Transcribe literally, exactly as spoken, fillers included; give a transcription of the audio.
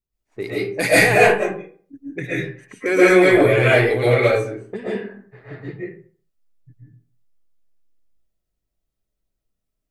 Sí. Esa es muy buena, ¿y cómo lo haces?